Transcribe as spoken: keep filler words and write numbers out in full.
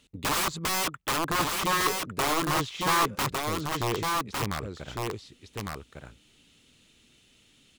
glass باغ tanker چھِ دان حظ چھِ دان حظ چھِ استعمال کران استعمال کران